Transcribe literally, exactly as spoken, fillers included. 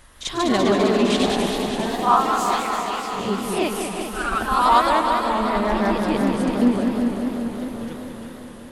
China Revolution. Father,